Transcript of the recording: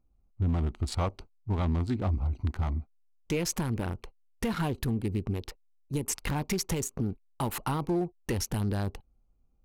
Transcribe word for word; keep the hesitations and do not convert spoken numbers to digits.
wenn man etwas hat, woran man sich anhalten kann. Der Standard, der Haltung gewidmet. Jetzt gratis testen. Auf Abo der Standard.